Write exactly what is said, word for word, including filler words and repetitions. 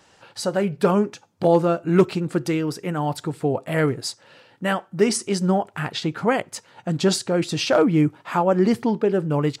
So they don't bother looking for deals in Article four areas. Now, this is not actually correct and just goes to show you how a little bit of knowledge